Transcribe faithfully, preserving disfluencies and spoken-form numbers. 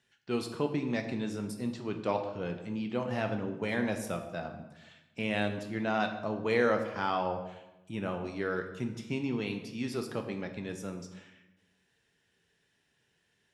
those coping mechanisms into adulthood and you don't have an awareness of them and you're not aware of how, you know, you're continuing to use those coping mechanisms,